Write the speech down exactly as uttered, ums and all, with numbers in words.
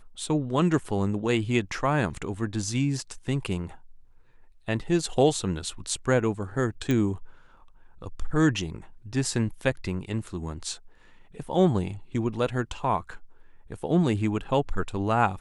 so wonderful in the way he had triumphed over diseased thinking. And his wholesomeness would spread over her, too, a purging, disinfecting influence. If only he would let her talk, if only he would help her to laugh